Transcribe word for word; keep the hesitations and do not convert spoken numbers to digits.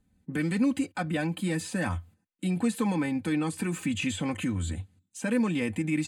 Benvenuti a Bianchi S A. In questo momento i nostri uffici sono chiusi. Saremo lieti di